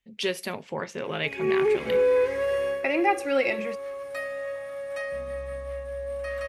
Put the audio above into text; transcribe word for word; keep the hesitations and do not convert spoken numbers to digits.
Just don't force it. Let it come naturally. I think that's really interesting.